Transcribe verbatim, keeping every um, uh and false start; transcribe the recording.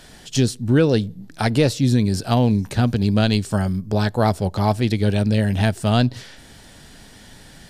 just really, I guess, using his own company money from Black Rifle Coffee to go down there and have fun.